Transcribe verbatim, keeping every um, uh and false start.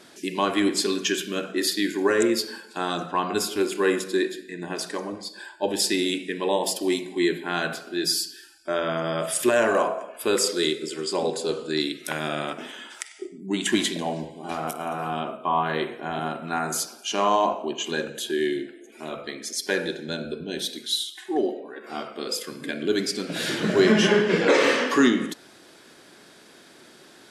In my view, it's a legitimate issue to raise. Uh, the Prime Minister has raised it in the House of Commons. Obviously, in the last week, we have had this uh, flare-up, firstly, as a result of the uh, retweeting on uh, uh, by uh, Naz Shah, which led to uh, being suspended, and then the most extraordinary outburst from Ken Livingstone, which uh, proved